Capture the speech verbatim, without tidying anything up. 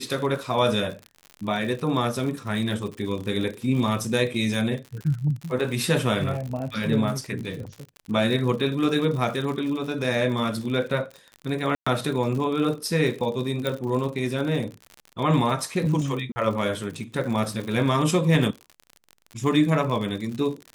চেষ্টা করে খাওয়া যায়। বাইরে তো মাছ আমি খাই না, সত্যি বলতে গেলে কি মাছ দেয় কে জানে, ওটা বিশ্বাস হয় না হ্যাঁ, মাছ বাইরে মাছ দেয় খেতে। ঠিক আছে। বাইরের হোটেলগুলো দেখবে, ভাতের হোটেলগুলোতে দেয় মাছগুলো একটা মানে কেমন লাস্টে গন্ধ বেরোচ্ছে, কতদিনকার পুরনো কে জানে। আমার মাছ খেয়ে খুব হুম। শরীর খারাপ হয় আসলে, ঠিকঠাক মাছ না খেলে। আমি মাংস খেয়ে নেব, শরীর খারাপ হবে না, কিন্তু